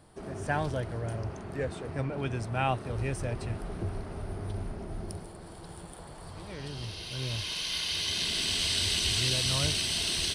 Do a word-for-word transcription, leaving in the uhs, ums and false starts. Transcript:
It sounds like a rattle. Yes, sir. He'll, with his mouth, he'll hiss at you. There it is. Oh, yeah. You hear that noise?